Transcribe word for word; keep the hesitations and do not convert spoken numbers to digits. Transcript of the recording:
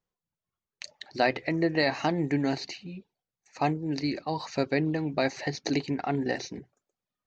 Seit Ende der Han-Dynastie fanden sie auch Verwendung bei festlichen Anlässen.